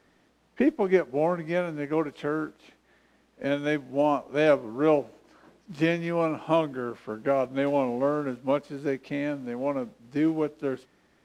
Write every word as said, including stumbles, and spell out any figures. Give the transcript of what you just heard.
People get born again and they go to church and they want, they have a real genuine hunger for God and they want to learn as much as they can. They want to do what they're